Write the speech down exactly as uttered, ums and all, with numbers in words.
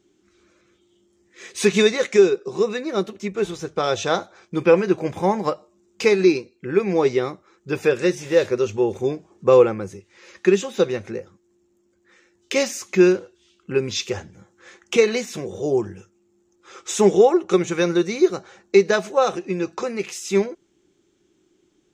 Ce qui veut dire que revenir un tout petit peu sur cette paracha nous permet de comprendre quel est le moyen de faire résider Akadosh Baruch Hu Ba'olam Hazeh. Que les choses soient bien claires. Qu'est-ce que le Mishkan? Quel est son rôle? Son rôle, comme je viens de le dire, est d'avoir une connexion